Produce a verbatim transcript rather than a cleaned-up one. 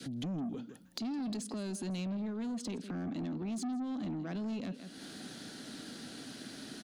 Do. Do disclose the name of your real estate firm in a reasonable and readily